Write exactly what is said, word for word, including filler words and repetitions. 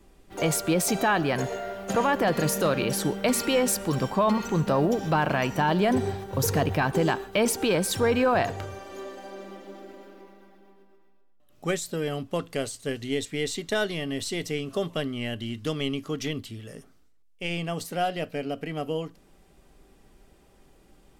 S B S Italian. Trovate altre storie su sbs.com.au barra Italian o scaricate la S B S Radio app. Questo è un podcast di S B S Italian e siete in compagnia di Domenico Gentile. E in Australia per la prima volta